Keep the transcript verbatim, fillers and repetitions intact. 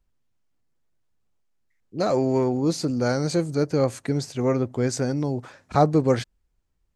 لا ووصل، انا شايف دلوقتي هو في كيمستري برضه كويسه انه حب برشلونه.